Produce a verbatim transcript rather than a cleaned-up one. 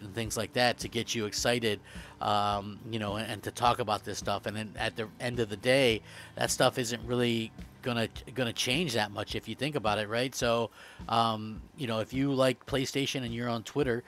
and things like that to get you excited, um, you know, and, and to talk about this stuff. And then at the end of the day, that stuff isn't really gonna gonna change that much if you think about it, right? So, um, you know, if you like PlayStation and you're on Twitter,